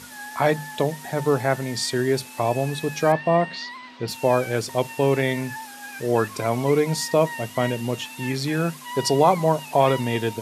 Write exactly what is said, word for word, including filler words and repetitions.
I don't ever have any serious problems with Dropbox as far as uploading or downloading stuff. I find it much easier. It's a lot more automated